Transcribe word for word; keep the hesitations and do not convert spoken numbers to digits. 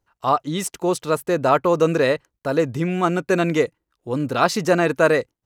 ಆ East coast ರಸ್ತೆ ದಾಟೋದಂದ್ರೆ ತಲೆ ಧಿಮ್ ಅನ್ನತ್ತೆ ನನ್ಗೆ. ಒಂದ್ರಾಶಿ ಜನ ಇರ್ತಾರೆ.